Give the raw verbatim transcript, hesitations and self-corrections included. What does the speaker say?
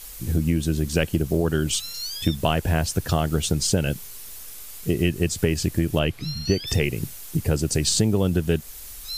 who uses executive orders to bypass the Congress and Senate. It, it's basically like dictating, because it's a single individual